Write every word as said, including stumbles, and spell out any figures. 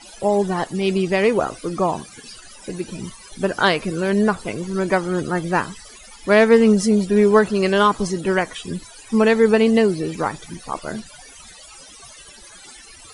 "All that may be very well for Gauls," said the king, "but I can learn nothing from a government like that, where everything seems to be working in an opposite direction from what everybody knows is right and proper."